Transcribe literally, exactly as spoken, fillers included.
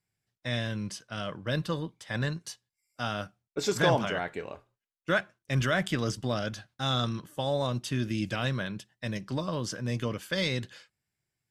and uh, rental tenant. Uh, Let's just vampire. call him Dracula. Dra- and Dracula's blood um, fall onto the diamond, and it glows, and they go to fade.